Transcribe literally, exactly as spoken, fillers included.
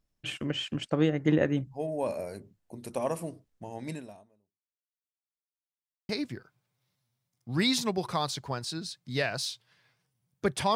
مش مش مش طبيعي الجيل القديم. هو آه، كنت تعرفه؟ ما هو مين اللي عمله؟ Behavior. Reasonable consequences, yes, but